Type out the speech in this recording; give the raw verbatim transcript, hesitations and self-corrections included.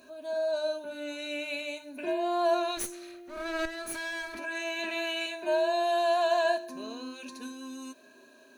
The wind blows, doesn't really matter to